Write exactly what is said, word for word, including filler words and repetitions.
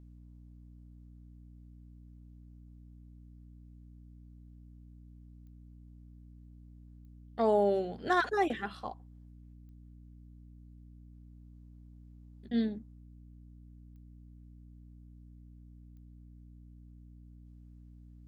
哦，那那也还好。嗯。